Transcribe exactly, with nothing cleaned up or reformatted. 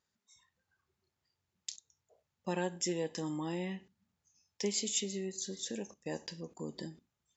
парад девятого мая тысяча девятьсот сорок пятого года